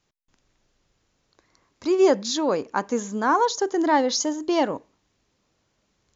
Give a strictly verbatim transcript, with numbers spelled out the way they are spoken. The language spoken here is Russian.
привет джой а ты знала что ты нравишься сберу